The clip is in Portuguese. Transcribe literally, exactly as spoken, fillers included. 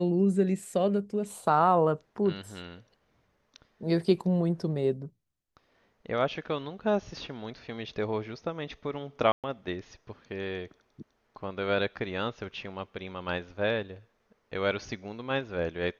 luz ali só da tua sala. Putz, Uhum. eu fiquei com muito medo. Eu acho que eu nunca assisti muito filme de terror justamente por um trauma desse, porque quando eu era criança eu tinha uma prima mais velha, eu era o segundo mais velho, e aí